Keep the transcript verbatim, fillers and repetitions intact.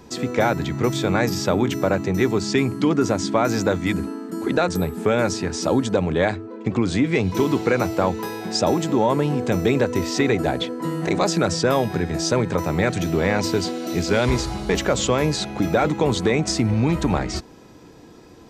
Qualificada de profissionais de saúde para atender você em todas as fases da vida. Cuidados na infância, saúde da mulher, inclusive em todo o pré-natal, saúde do homem e também da terceira idade. Tem vacinação, prevenção e tratamento de doenças, exames, medicações, cuidado com os dentes e muito mais.